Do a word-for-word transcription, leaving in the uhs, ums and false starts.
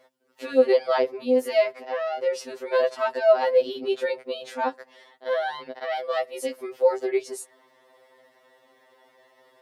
food and live music. Uh, there's food from Meta Taco and the Eat Me, Drink Me truck, um, and live music from four thirty to